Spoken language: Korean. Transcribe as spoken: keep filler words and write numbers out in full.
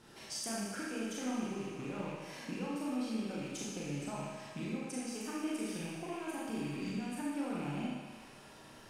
시장은 크게 출렁이고 있고요. 위험성 심리가 위축되면서 뉴욕 증시 상대 지수는 코로나 사태 이후 이 년 삼 개월 만에